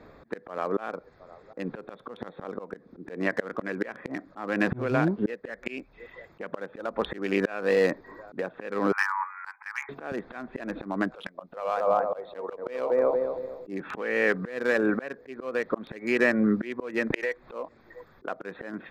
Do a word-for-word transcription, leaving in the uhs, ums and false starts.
para hablar, entre otras cosas, algo que tenía que ver con el viaje a Venezuela, uh-huh. y este aquí que apareció la posibilidad de, de hacer un, una entrevista a distancia. En ese momento se encontraba en un país europeo y fue ver el vértigo de conseguir en vivo y en directo la presencia